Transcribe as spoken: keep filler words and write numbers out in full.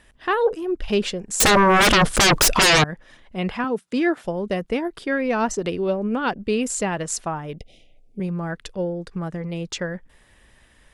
how impatient some little folks are, and how fearful that their curiosity will not be satisfied," remarked Old Mother Nature.